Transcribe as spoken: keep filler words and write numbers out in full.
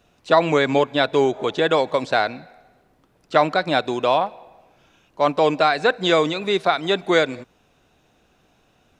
Trong mười một nhà tù của chế độ Cộng sản, trong các nhà tù đó còn tồn tại rất nhiều những vi phạm nhân quyền.